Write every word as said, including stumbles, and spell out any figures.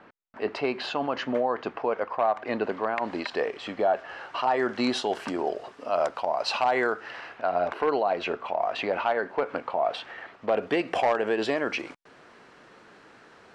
It takes so much more to put a crop into the ground these days. You've got higher diesel fuel uh, costs, higher uh, fertilizer costs, you got higher equipment costs. But a big part of it is energy.